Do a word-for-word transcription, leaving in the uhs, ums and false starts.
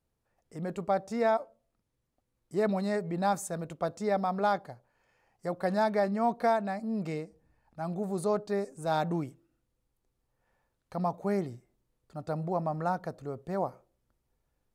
imetupatia ye mwenyewe binafsi, ametupatia mamlaka ya kukanyaga nyoka na nge na nguvu zote za adui. Kama kweli tunatambua mamlaka tuliyopewa,